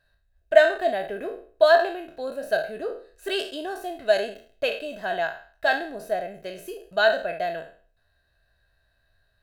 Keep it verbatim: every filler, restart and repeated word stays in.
ప్రముఖ నటుడు, పార్లమెంట్ పూర్వ సభ్యుడు శ్రీ ఇన్నోసెంట్ వరీద్ టెక్కెథాలా కన్నుమూశారని తెలిసి బాధపడ్డాను.